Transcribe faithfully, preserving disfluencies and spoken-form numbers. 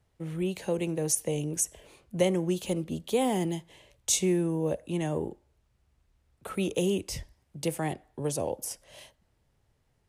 recoding those things, then we can begin to, you know, create different results.